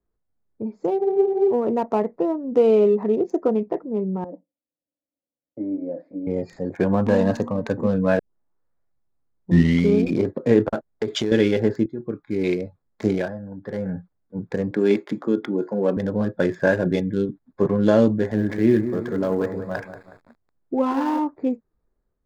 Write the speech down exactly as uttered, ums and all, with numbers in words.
Ese o la parte donde el río se conecta con el mar. Sí, así es. El río Magdalena se conecta con el mar. Ok. Y es, es bastante chévere ir a ese sitio porque te llevan en un tren, un tren turístico, tú ves como vas viendo con el paisaje, vas viendo, por un lado ves el río y por otro lado ves el mar. ¡Wow! ¡Qué